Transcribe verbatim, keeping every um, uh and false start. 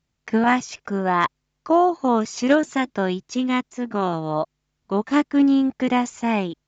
詳しくは広報しろさといちがつ号をご確認ください。